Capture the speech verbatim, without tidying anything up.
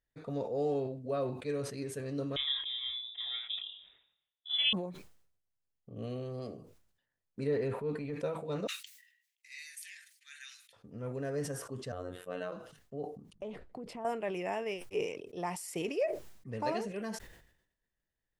como, oh, wow, quiero seguir sabiendo más. Favor. Mm, mira, el juego que yo estaba jugando, ¿alguna vez has escuchado del Fallout? Oh, He escuchado en realidad de eh, la serie ¿verdad que Fallout. salió una?